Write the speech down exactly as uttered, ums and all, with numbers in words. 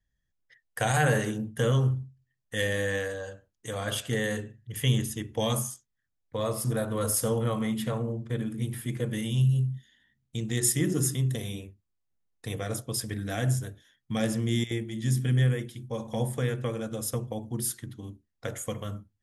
Cara, então, é, eu acho que é, enfim, esse pós, pós-graduação realmente é um período que a gente fica bem indeciso, assim, tem, tem várias possibilidades, né? Mas me, me diz primeiro aí que, qual, qual foi a tua graduação, qual curso que tu tá te formando?